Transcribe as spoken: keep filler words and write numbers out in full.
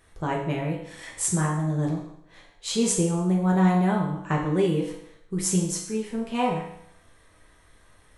replied Mary, smiling a little. "She's the only one I know, I believe, who seems free from care."